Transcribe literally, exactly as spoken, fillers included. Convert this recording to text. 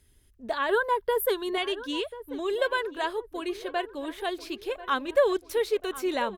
দারুণ একটা সেমিনারে গিয়ে মূল্যবান গ্রাহক পরিষেবার কৌশল শিখে আমি তো উচ্ছ্বসিত ছিলাম।